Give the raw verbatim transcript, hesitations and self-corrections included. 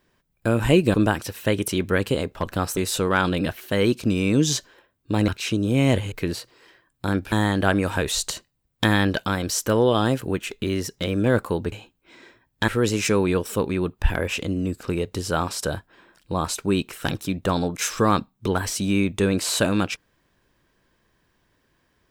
Oh hey, welcome back to Fake It Till You Break It, a podcast surrounding a fake news. My name is Ciniere, because I'm and I'm your host, and I'm still alive, which is a miracle. I'm pretty sure we all thought we would perish in nuclear disaster last week. Thank you, Donald Trump. Bless you, doing so much.